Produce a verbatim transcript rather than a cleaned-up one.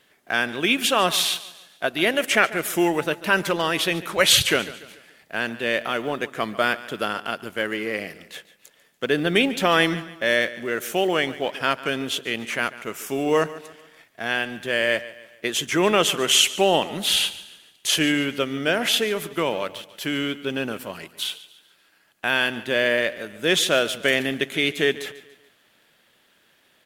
and leaves us at the end of chapter four with a tantalizing question. And uh, I want to come back to that at the very end. But in the meantime, uh, we're following what happens in chapter four, and uh, it's Jonah's response to the mercy of God to the Ninevites. And uh, this, as Ben indicated,